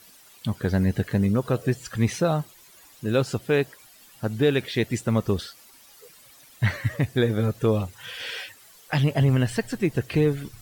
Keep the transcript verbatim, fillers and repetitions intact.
אוקיי, אז אני אתקן, אם לא כרטיס כניסה, ללא ספק, הדלק שהטיס את המטוס. לעבר התואר. אני, אני מנסה קצת להתעכב